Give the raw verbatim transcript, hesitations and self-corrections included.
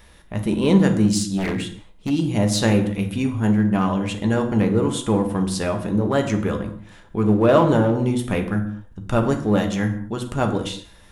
At the end of these years, he had saved a few hundred dollars and opened a little store for himself in the Ledger Building, where the well-known newspaper, the Public Ledger, was published.